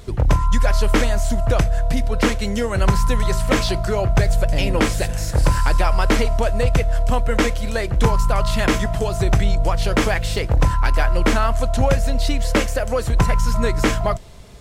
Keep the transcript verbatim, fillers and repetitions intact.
You got your fans souped up, people drinking urine, a mysterious flex, your girl begs for anal sex. I got my tape butt naked, pumping Ricky Lake, dog style champ, you pause it beat, watch her crack shake. I got no time for toys and cheap steaks at Royce with Texas niggas. My